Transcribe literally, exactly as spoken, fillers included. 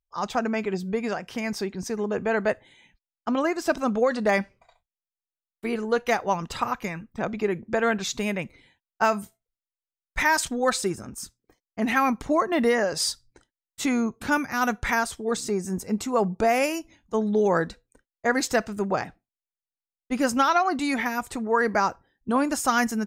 I'll try to make it as big as I can so you can see it a little bit better. But I'm going to leave this up on the board today for you to look at while I'm talking to help you get a better understanding of past war seasons and how important it is to come out of past war seasons and to obey the Lord every step of the way. Because not only do you have to worry about knowing the signs and the